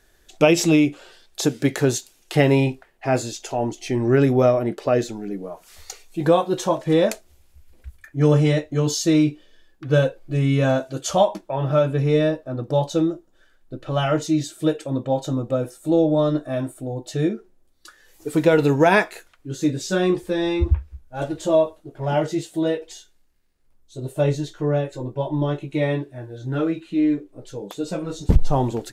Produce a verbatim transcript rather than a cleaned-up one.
basically to because Kenny has his toms tuned really well and he plays them really well. If you go up the top here, you'll hear, you'll see that the uh, the top on over here and the bottom, the polarities flipped on the bottom of both floor one and floor two. If we go to the rack, you'll see the same thing at the top. The polarities flipped, so the phase is correct on the bottom mic again, and there's no E Q at all. So let's have a listen to the toms all together.